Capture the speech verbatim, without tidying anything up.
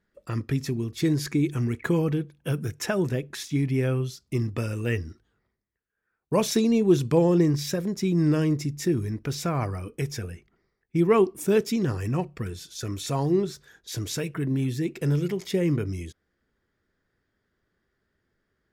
I'm Peter Wilczynski and recorded at the Teldec Studios in Berlin. Rossini was born in seventeen ninety-two in Pesaro, Italy. He wrote thirty-nine operas, some songs, some sacred music and a little chamber music.